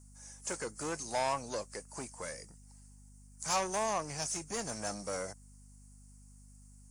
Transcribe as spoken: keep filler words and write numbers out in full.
took a good long look at Queequeg. "How long hath he been a member?"